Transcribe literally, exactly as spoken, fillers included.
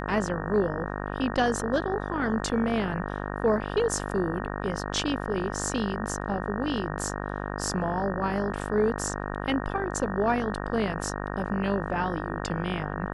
As a rule, he does little harm to man, for his food is chiefly seeds of weeds, small wild fruits, and parts of wild plants of no value to man.